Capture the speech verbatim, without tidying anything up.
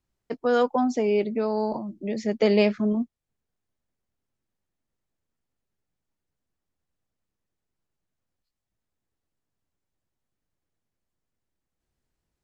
¿Te puedo conseguir yo, yo ese teléfono?